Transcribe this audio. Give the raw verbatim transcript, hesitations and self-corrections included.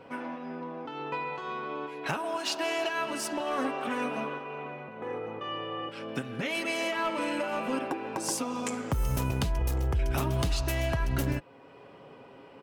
I wish that I was more clever, then maybe our love would soar. I wish that I could